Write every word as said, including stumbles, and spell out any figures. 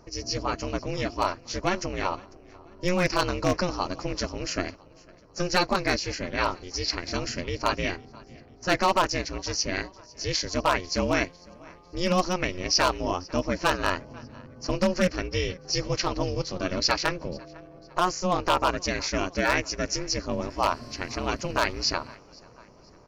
及计划中的工业化至关重要，因为它能够更好地控制洪水，增加灌溉蓄水量以及产生水力发电。在高坝建成之前，即使旧坝已就位，尼罗河每年夏末都会泛滥，从东非盆地几乎畅通无阻地流下山谷。阿斯旺大坝的建设对埃及的经济和文化产生了重大影响。